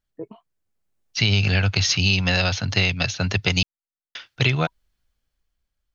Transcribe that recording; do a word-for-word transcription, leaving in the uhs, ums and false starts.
Sí, claro que sí, me da bastante, bastante pena. Pero igual.